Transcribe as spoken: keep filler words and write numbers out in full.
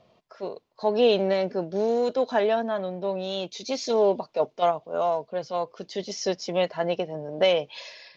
그 거기에 있는 그 무도 관련한 운동이 주짓수밖에 없더라고요. 그래서 그 주짓수 짐을 다니게 됐는데